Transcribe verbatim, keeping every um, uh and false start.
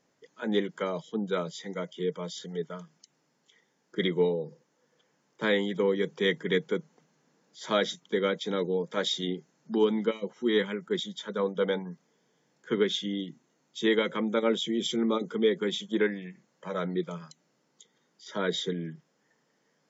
아닐까 혼자 생각해 봤습니다. 그리고 다행히도 여태 그랬듯 사십 대가 지나고 다시 무언가 후회할 것이 찾아온다면 그것이 제가 감당할 수 있을 만큼의 것이기를 바랍니다. 사실